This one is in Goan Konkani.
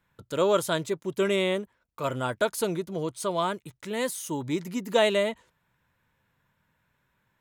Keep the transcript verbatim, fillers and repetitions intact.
सतरा वर्सांचे पुतणयेन कर्नाटक संगीत महोत्सवांत इतलें सोबीत गीत गायलें.